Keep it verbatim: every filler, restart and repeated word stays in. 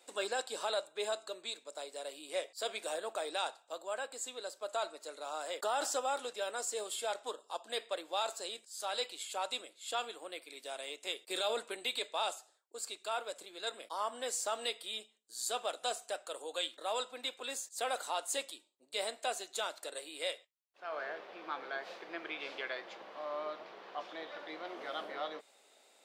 महिला की हालत बेहद गंभीर बताई जा रही है। सभी घायलों का इलाज फगवाड़ा के सिविल अस्पताल में चल रहा है। कार सवार लुधियाना से होशियारपुर अपने परिवार सहित साले की शादी में शामिल होने के लिए जा रहे थे कि रावलपिंडी के पास उसकी कार व थ्री व्हीलर में आमने सामने की जबरदस्त टक्कर हो गई। रावलपिंडी पुलिस सड़क हादसे की गहनता से जांच कर रही है। क्या हुआ है, की मामला है, कितने मरीज इंजर्ड है? अपने तकरीबन ग्यारह